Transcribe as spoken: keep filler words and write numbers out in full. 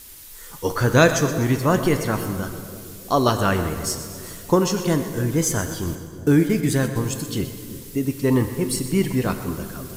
O kadar çok mürit var ki etrafında. Allah daim eylesin. Konuşurken öyle sakin, öyle güzel konuştu ki dediklerinin hepsi bir bir aklımda kaldı.